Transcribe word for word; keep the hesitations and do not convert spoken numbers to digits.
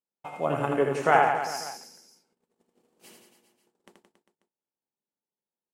one hundred tracks.